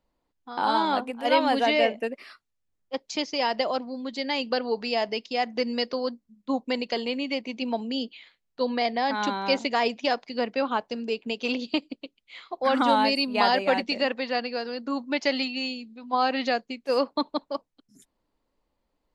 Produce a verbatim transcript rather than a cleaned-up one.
हाँ हाँ, कितना अरे मजा मुझे करते थे। अच्छे से याद है। और वो मुझे ना एक बार वो भी याद है कि यार दिन में तो वो धूप में निकलने नहीं देती थी मम्मी। तो मैं ना चुपके हाँ से गई थी आपके घर पे हातिम देखने के लिए। और जो हाँ, मेरी याद मार है पड़ी याद थी है। घर पे जाने के बाद, मैं धूप में चली गई, बीमार हो जाती तो।